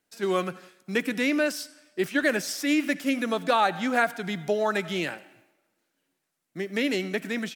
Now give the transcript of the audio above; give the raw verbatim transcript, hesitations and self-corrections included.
to him, Nicodemus, if you're going to see the kingdom of God, you have to be born again. Meaning, Nicodemus,